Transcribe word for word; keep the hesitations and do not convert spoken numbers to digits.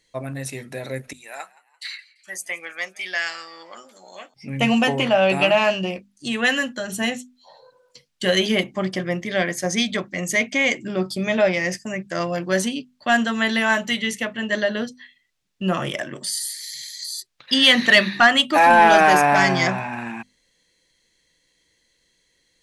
Amanecer derretida, Pues tengo el ventilador, ¿no? no Tengo un ventilador importa. grande. Y bueno, entonces yo dije, ¿por qué el ventilador es así? Yo pensé que Loki me lo había desconectado o algo así. Cuando me levanto y yo es que aprender la luz, no había luz. Y entré en pánico como los de España. Ah,